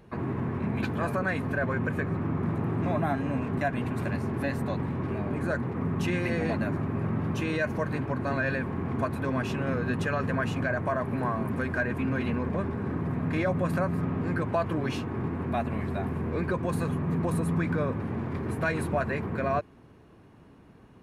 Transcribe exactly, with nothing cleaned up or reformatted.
Asta n-ai treaba, e perfect. Nu, na, nu, chiar niciun stres, vezi tot. Exact. Ce, ce e iar foarte important la ele față de o mașină, de celelalte mașini care apar acum, care vin noi din urmă, că ei au păstrat încă patru uși. patru uși, da. Încă poți să, poți să spui că stai în spate, că la